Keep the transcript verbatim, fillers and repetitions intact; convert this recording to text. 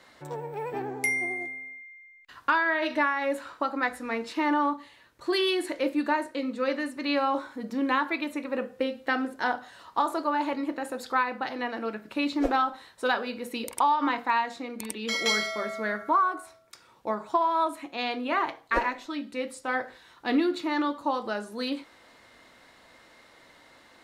Alright guys, welcome back to my channel. Please, if you guys enjoyed this video, do not forget to give it a big thumbs up. Also, go ahead and hit that subscribe button and that notification bell so that way you can see all my fashion, beauty, or sportswear vlogs or hauls. And yeah, I actually did start a new channel called Leslie.